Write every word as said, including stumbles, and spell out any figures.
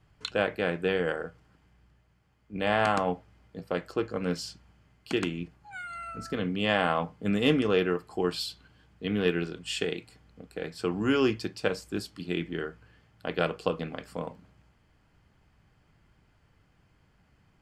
that guy there. Now, if I click on this kitty, it's going to meow. In the emulator, of course, the emulator doesn't shake. Okay, so really to test this behavior, I got to plug in my phone.